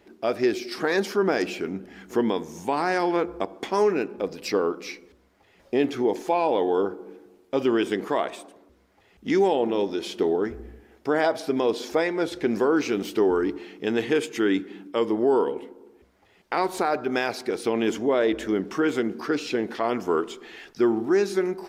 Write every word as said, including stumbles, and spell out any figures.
of his transformation from a violent opponent of the church into a follower of the risen Christ. You all know this story, perhaps the most famous conversion story in the history of the world. Outside Damascus, on his way to imprison Christian converts, the risen